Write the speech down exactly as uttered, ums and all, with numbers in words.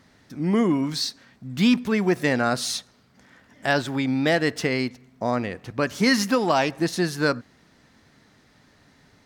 moves deeply within us as we meditate on it. But his delight, this is the